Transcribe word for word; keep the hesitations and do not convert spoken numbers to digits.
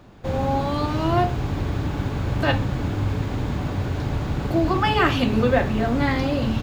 โอ้แต่กูก็ไม่อยากเห็นมึงเป็นแบบนี้แล้วไง